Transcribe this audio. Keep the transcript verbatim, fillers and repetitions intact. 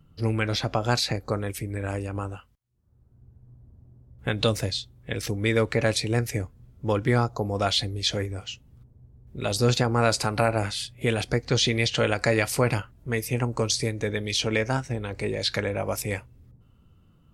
números apagarse con el fin de la llamada. Entonces, el zumbido que era el silencio volvió a acomodarse en mis oídos. Las dos llamadas tan raras y el aspecto siniestro de la calle afuera me hicieron consciente de mi soledad en aquella escalera vacía.